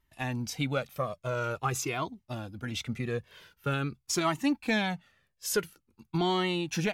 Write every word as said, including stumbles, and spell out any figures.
and he worked for uh, I C L, uh, the British computer firm. So I think uh, sort of my trajectory